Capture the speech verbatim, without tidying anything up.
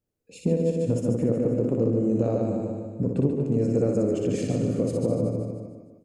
Śmierć nastąpiła prawdopodobnie niedawno, bo trup nie zdradzał jeszcze śladów rozkładu.